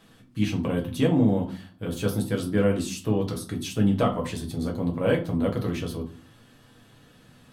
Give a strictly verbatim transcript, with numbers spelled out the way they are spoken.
пишем про эту тему. В частности, разбирались, что, так сказать, что не так вообще с этим законопроектом, да, который сейчас вот